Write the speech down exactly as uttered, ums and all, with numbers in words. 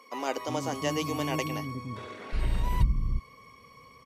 അമ്മ അടുത്ത മാസം അഞ്ചാം തീയതിക്ക് മുമ്പ് അടയ്ക്കണേ.